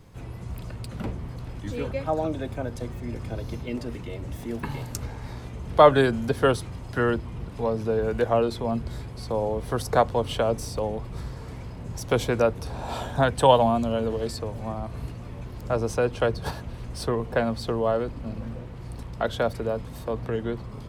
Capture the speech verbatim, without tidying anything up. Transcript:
You How long did it kind of take for you to kind of get into the game and feel the game? Probably the first period was the the hardest one. So first couple of shots, so especially that total one right away. So uh, as I said, try to sur- kind of survive it. And actually after that, it felt pretty good.